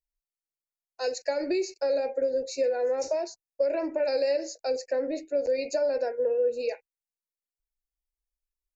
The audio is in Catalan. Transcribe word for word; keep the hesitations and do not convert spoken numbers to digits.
Els canvis en la producció de mapes corren paral·lels als canvis produïts en la tecnologia.